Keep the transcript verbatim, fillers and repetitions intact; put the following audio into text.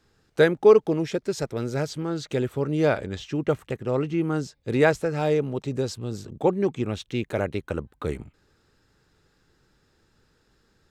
تٔمۍ کوٚر کنۄہ شیتھ تہٕ ستونزاہ ہَس منٛز کیلیفورنیا انسٹی ٹیوٹ آف ٹیکنالوجی منٛز ریاستہائے متحدہ ہَس منٛز گۄڈٕنیُک یونیورسٹی کراٹے کلب قٲیِم۔